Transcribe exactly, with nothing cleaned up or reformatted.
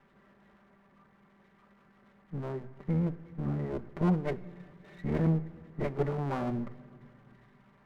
Найти на ютубе фильм игроман.